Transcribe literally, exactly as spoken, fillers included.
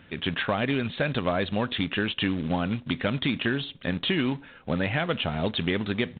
to try to incentivize more teachers to, one, become teachers, and two, when they have a child, to be able to get